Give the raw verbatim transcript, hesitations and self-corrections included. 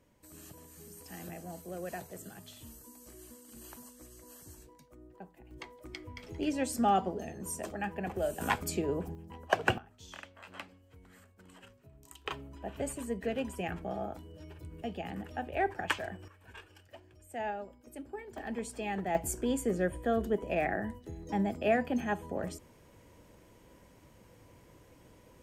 This time I won't blow it up as much. Okay. These are small balloons, so we're not going to blow them up too much. But this is a good example, again, of air pressure. So it's important to understand that spaces are filled with air and that air can have force.